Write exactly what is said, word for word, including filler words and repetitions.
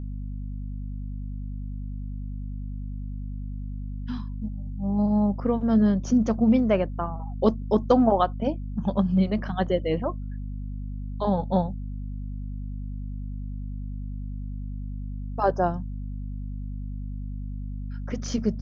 어, 그러면은 진짜 고민되겠다. 어, 어떤 거 같아? 언니는 강아지에 대해서? 어, 어, 맞아. 그치, 그치.